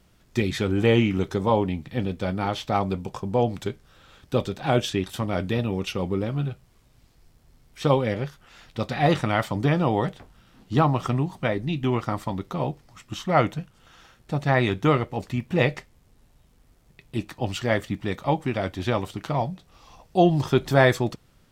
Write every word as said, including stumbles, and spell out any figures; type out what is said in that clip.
deze lelijke woning en het daarnaaststaande geboomte, dat het uitzicht vanuit Dennenoord zo belemmerde. Zo erg dat de eigenaar van Dennenoord, jammer genoeg bij het niet doorgaan van de koop, moest besluiten dat hij het dorp op die plek, ik omschrijf die plek ook weer uit dezelfde krant, ongetwijfeld